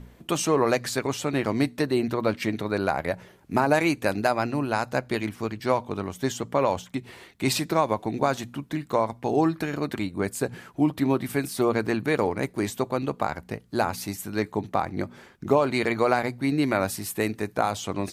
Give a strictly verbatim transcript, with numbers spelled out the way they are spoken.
Solo l'ex rossonero mette dentro dal centro dell'area, ma la rete andava annullata per il fuorigioco dello stesso Paloschi, che si trova con quasi tutto il corpo oltre Rodriguez, ultimo difensore del Verona, e questo quando parte l'assist del compagno. Gol irregolare quindi, ma l'assistente Tasso non